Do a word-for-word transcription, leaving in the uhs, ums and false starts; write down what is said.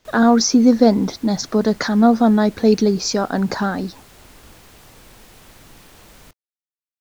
Awr sydd i fynd nes bod y canolfannau pleidleisio yn cau.